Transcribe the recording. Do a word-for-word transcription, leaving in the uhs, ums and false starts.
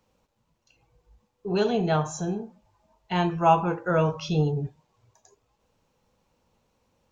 Willie Nelson and Robert Earl Keen.